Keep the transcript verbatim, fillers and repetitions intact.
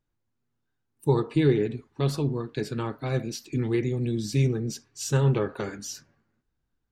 For a period, Russell worked as an archivist in Radio New Zealand's Sound Archives.